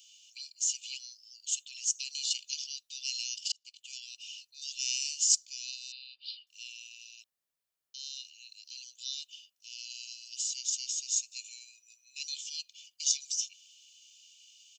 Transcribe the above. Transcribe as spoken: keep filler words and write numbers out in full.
Oui, si bien, surtout l'Espagne, j'ai déjà adoré l'architecture mauresque, euh, à l'endroit, euh, c'est c'est- c'est- c'est des vues magnifiques. Et j'ai aussi